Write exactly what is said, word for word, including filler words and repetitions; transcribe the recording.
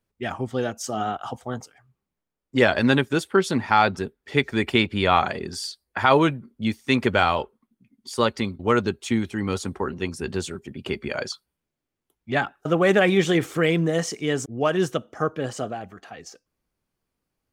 yeah, hopefully that's a helpful answer. Yeah. And then if this person had to pick the K P Is, how would you think about selecting what are the two, three most important things that deserve to be K P Is? Yeah. The way that I usually frame this is, what is the purpose of advertising?